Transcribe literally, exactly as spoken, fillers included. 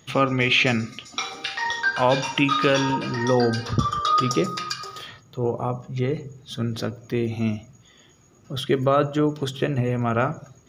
Formation optical lobe, ठीक है, तो आप ये सुन सकते हैं। उसके बाद जो क्वेश्चन है हमारा